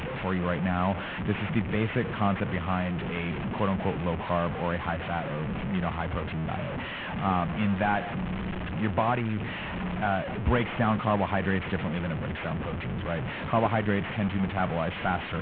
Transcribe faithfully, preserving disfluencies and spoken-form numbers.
for you right now. This is the basic concept behind a quote-unquote low-carb or a high-fat or, you know, high-protein diet, um, in that your body uh, breaks down carbohydrates differently than it breaks down proteins, right? Carbohydrates tend to metabolize faster